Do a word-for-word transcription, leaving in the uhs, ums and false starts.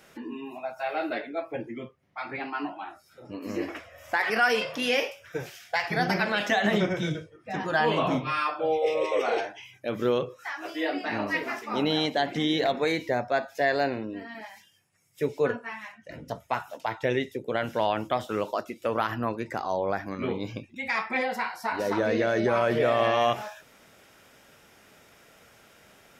Ora challenge lagi kok ben dienggo pangkringan manuk, Mas. Heeh. Tak kira iki e. Tak kira tekan madakne iki. Syukurane iki. Ngapur lah. Ya, Bro. Ini tadi apa iki dapat challenge. Cukur cepak padahal iki cukuran plontos lho kok diturahno iki gak oleh ngono iki. Iki kabeh sak sak. Ya ya ya ya ya.